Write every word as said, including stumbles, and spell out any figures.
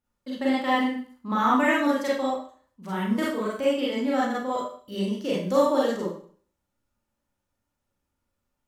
വിൽപ്പനക്കാരൻ മാമ്പഴം മുറിച്ചപ്പോ വണ്ട് പുറത്തേക്ക് ഇഴഞ്ഞു വന്നപ്പോ എനിക്ക് എന്തോ പോലെ തോന്നി.